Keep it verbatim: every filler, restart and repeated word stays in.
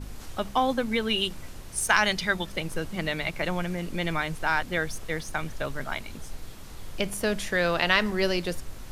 of all the really sad and terrible things of the pandemic, I don't want to min- minimize that. There's there's some silver linings. It's so true. And I'm really just